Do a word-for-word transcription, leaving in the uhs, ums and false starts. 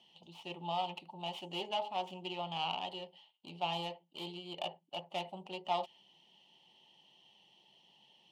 do ser humano, que começa desde a fase embrionária e vai a- ele a- até completar